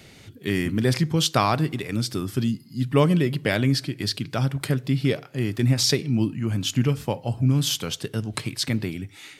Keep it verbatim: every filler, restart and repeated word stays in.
Øh, men lad os lige prøve at starte et andet sted, fordi i et blogindlæg i Berlingske, Eskild, der har du kaldt det her, øh, den her sag mod Johan Schlüter for århundredets største advokatskandale.